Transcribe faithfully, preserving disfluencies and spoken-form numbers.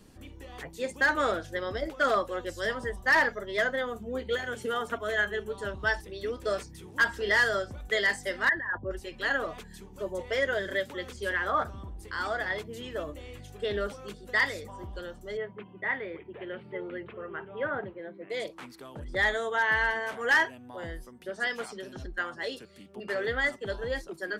Aquí estamos, de momento, porque podemos estar, porque ya no tenemos muy claro si vamos a poder hacer muchos más minutos afilados de la semana, porque claro, como Pedro el reflexionador ahora ha decidido que los digitales, que los medios digitales y que los pseudoinformación y que no sé qué, pues ya no va a volar, pues no sabemos si nosotros entramos ahí. Mi problema es que el otro día, escuchando